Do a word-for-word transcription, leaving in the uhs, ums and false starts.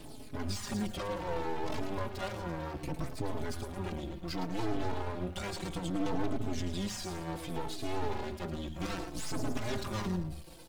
un distributeur euh, alimentaire euh, qui appartient à un restaurant de Lille. Aujourd'hui, on a treize à quatorze mille euros de préjudice euh, financier euh, établi. Là, ça peut paraître euh,